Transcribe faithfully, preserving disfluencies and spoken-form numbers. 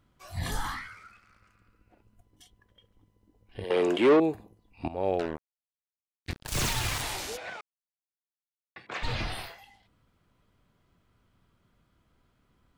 And you move.